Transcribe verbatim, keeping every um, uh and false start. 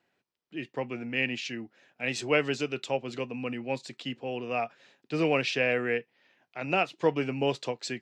is probably the main issue. And it's whoever's at the top has got the money, wants to keep hold of that, doesn't want to share it. And that's probably the most toxic